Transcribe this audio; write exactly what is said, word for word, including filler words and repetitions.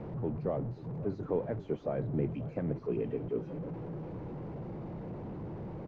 drugs, physical exercise may be chemically addictive.